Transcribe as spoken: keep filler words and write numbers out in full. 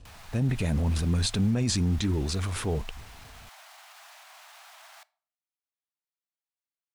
Then began one of the most amazing duels ever fought.